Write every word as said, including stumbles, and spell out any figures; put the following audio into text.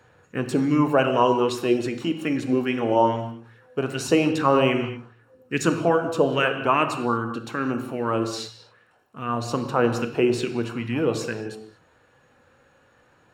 and to move right along those things and keep things moving along. But at the same time, it's important to let God's word determine for us uh, sometimes the pace at which we do those things.